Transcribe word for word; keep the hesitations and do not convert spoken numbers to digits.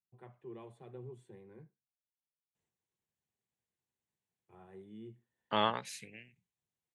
capturar o Saddam Hussein, né? Aí... Ah, sim.